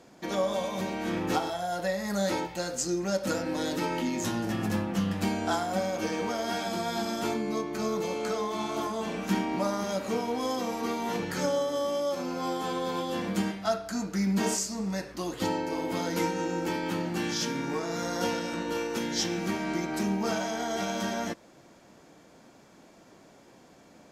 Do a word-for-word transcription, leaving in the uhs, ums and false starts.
派手ないたずらたまに傷、あれはのこのこ魔法の子、あくび娘と人は言う、主は主人は